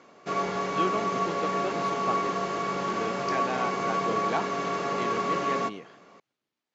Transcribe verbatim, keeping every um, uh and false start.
Deux langues autochtones sont parlées, le Kanandaigua et le Meriamir.